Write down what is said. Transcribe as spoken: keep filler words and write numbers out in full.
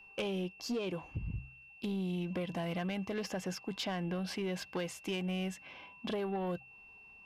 eh, quiero, y verdaderamente lo estás escuchando, si después tienes rebote